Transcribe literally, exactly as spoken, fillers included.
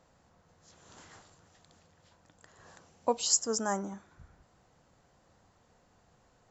общество знания